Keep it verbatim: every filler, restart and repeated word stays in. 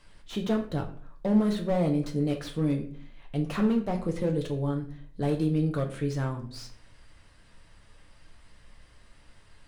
She jumped up, almost ran into the next room, and coming back with her little one, laid him in Godfrey's arms.